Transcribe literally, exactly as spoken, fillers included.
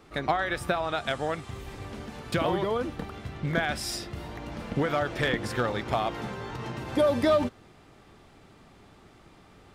All right, Estella, everyone, don't we going? mess with our pigs, girly pop. Go, go.